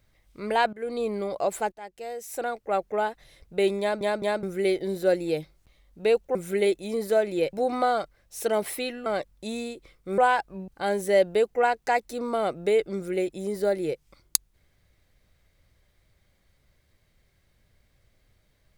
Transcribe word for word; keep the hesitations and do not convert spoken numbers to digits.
Mlablu ninu ofatake sran kura-kura be nyam nyam nyam vle nzolie be vle inzolie buma sran filma i mra anze be kura kakima be mvle inzolie